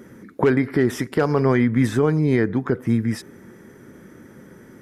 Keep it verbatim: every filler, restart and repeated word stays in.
quelli che si chiamano i bisogni educativi.